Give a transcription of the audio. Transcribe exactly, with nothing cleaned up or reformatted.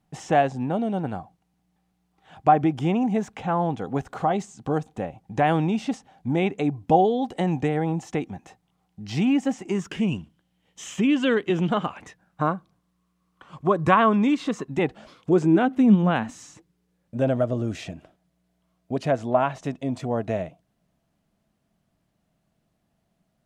says, no, no, no, no, no. By beginning his calendar with Christ's birthday, Dionysius made a bold and daring statement. Jesus is king. Caesar is not. Huh? What Dionysius did was nothing less than a revolution, which has lasted into our day.